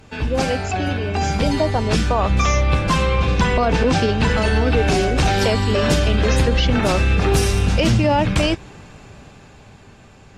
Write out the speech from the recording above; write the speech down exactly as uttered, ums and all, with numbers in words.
your experience in the comment box. For booking or more details, check link in description box. If you are facing